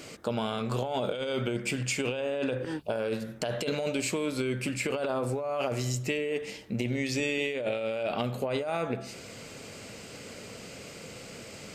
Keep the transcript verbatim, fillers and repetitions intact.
comme un grand hub culturel. Euh, t'as tellement de choses culturelles à voir, à visiter, des musées euh, incroyables.